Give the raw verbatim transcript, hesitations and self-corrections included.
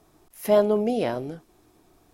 fenomen